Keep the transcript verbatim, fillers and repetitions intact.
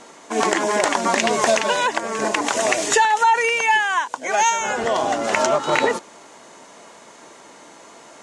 Ciao Maria!